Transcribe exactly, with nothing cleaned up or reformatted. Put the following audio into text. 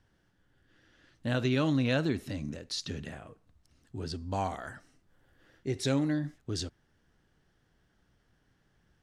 Now, the only other thing that stood out was a bar. Its owner was a